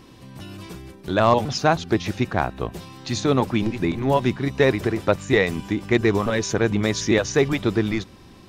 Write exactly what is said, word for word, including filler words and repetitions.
La O M S ha specificato: ci sono quindi dei nuovi criteri per i pazienti che devono essere dimessi a seguito dell'is